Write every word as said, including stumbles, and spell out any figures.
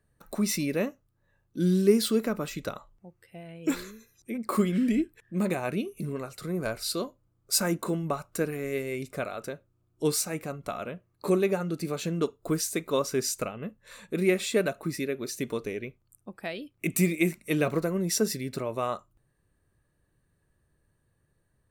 acquisire le sue capacità. Ok. E quindi, magari, in un altro universo, sai combattere il karate o sai cantare. Collegandoti facendo queste cose strane, riesci ad acquisire questi poteri. Ok. E, ti, e, e la protagonista si ritrova